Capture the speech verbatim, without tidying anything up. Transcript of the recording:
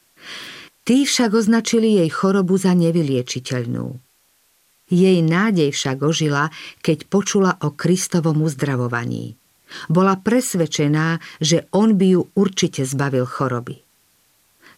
Tí však označili jej chorobu za nevyliečiteľnú. Jej nádej však ožila, keď počula o Kristovom uzdravovaní. Bola presvedčená, že on by ju určite zbavil choroby.